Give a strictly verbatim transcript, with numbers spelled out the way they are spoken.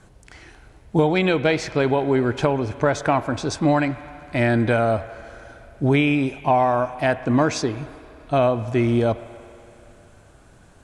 Well, we knew basically what we were told at the press conference this morning, and uh, we are at the mercy of the uh,